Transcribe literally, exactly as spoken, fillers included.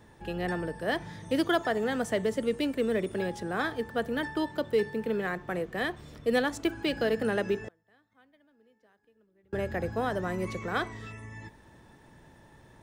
ஓகேங்க நம்மளுக்கு இது கூட பார்த்தீங்கன்னா நம்ம side by side whipping க்ரீமும் ready பண்ணி வச்சிடலாம். இதுக்கு பார்த்தீங்கன்னா டூ கப் விப்பிங் க்ரீம் நான் ஆட் பண்ணியிருக்கேன். இதெல்லாம் ஸ்டிஃப் கேக் வரைக்கும் நல்லா பீட் பண்ணிட்டேன். Hundred ML mini jar cake நமக்கு ரெடி பண்ணி கிடைக்கும், அதை வாங்கி வச்சுக்கலாம்.